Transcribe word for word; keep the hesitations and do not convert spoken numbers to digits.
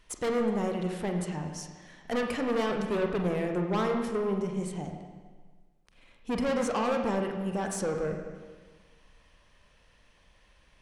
spending the night at a friend's house, and on coming out into the open air, the wine flew into his head. He told us all about it when he got sober,